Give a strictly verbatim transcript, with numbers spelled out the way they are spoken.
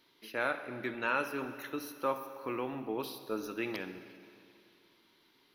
im Gymnasium Christoph Columbus das Ringen.